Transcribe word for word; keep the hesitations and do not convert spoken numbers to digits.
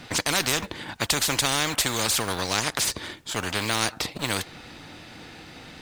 And I did. I took some time to uh, sort of relax, sort of to not, you know,